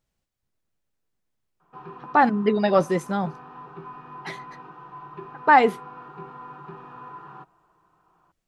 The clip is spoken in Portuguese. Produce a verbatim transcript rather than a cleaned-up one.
Rapaz, não diga um negócio desse, não. Rapaz,